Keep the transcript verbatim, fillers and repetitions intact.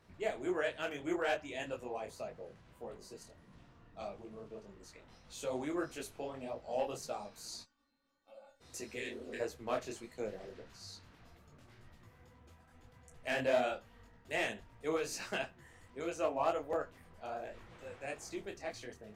Yeah, we were at, I mean, we were at the end of the life cycle for the system uh, when we were building this game. So we were just pulling out all the stops uh, to get as much as we could out of this. And, uh, man, it was, it was a lot of work. Uh, th- that stupid texture thing